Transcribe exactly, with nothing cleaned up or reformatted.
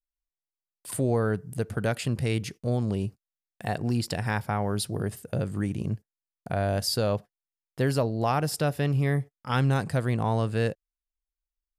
for the production page only, at least a half hour's worth of reading. Uh, so there's a lot of stuff in here. I'm not covering all of it.